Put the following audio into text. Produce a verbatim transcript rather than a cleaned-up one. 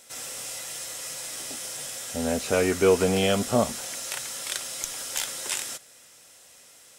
And that's how you build an E M pump.